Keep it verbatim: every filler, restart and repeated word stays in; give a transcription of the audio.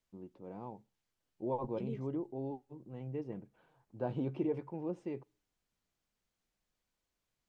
no litoral, ou agora em Isso. julho, ou, né, em dezembro. Daí eu queria ver com você